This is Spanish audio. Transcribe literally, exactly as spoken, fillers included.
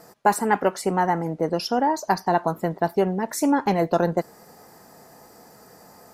Pasan aproximadamente dos horas hasta la concentración máxima en el torrente.